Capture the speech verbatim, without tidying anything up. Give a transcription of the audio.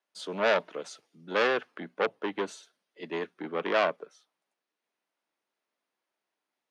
Sun otras bler plü poppigas ed eir plü variadas.